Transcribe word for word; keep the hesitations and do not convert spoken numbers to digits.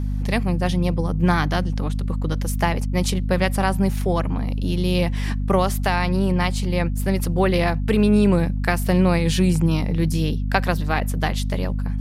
тренинг, у них даже не было дна, да, для того, чтобы их куда-то ставить. Начали появляться разные формы, или просто они начали становиться более применимы к остальной жизни людей. Как развивается дальше тарелка?